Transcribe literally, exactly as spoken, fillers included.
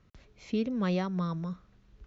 фильм моя мама